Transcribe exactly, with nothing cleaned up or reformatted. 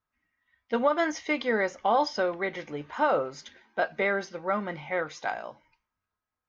The woman's figure is also rigidly posed, but bears the Roman hairstyle.